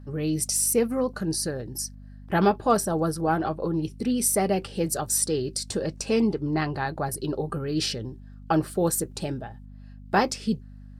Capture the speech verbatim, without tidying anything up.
raised several concerns. Ramaphosa was one of only three SADC heads of state to attend Mnangagwa's inauguration on the fourth of September, but he